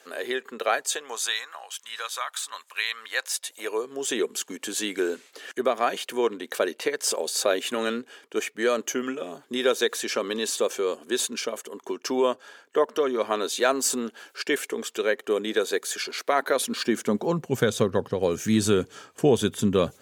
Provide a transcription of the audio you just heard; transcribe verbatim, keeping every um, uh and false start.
erhielten dreizehn Museen aus Niedersachsen und Bremen jetzt ihre Museumsgütesiegel. Überreicht wurden die Qualitätsauszeichnungen durch Björn Tümmler, niedersächsischer Minister für Wissenschaft und Kultur, Doktor Johannes Janssen, Stiftungsdirektor Niedersächsische Sparkassenstiftung und Professor Doktor Rolf Wiese, Vorsitzender